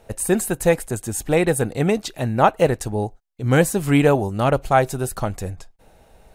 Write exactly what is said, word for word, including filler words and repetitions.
that since the text is displayed as an image and not editable, Immersive Reader will not apply to this content.